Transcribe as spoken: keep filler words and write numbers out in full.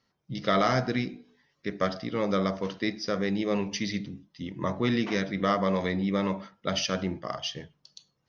I caladri che partivano dalla fortezza venivano uccisi tutti, ma quelli che arrivavano venivano lasciati in pace.